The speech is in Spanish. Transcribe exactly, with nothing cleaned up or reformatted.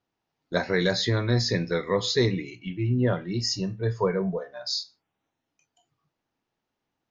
Las relaciones entre Rosselli y Vignoli siempre fueron buenas.